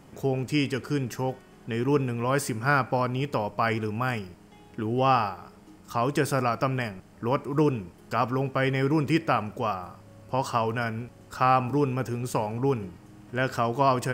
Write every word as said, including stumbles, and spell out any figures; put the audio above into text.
คงที่จะขึ้นชกในรุ่นหนึ่งร้อยสิบห้าปอนด์นี้ต่อไปหรือไม่หรือว่าเขาจะสละตำแหน่งลดรุ่นกลับลงไปในรุ่นที่ต่ำกว่าเพราะเขานั้นข้ามรุ่นมาถึงสองรุ่นและเขาก็เอาช